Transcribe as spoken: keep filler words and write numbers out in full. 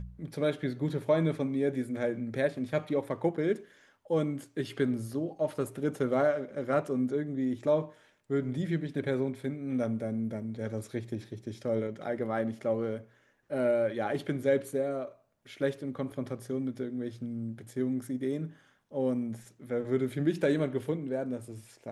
zum Beispiel gute Freunde von mir, die sind halt ein Pärchen, ich habe die auch verkuppelt und ich bin so auf das dritte Wa- Rad und irgendwie, ich glaube, würden die für mich eine Person finden, dann, dann, dann wäre das richtig, richtig toll. Und allgemein, ich glaube, äh, ja, ich bin selbst sehr schlecht in Konfrontation mit irgendwelchen Beziehungsideen und wer- würde für mich da jemand gefunden werden, das ist klar.